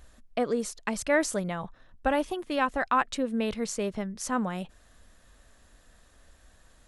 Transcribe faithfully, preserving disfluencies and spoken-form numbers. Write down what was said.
At least, I scarcely know, but I think the author ought to have made her save him some way.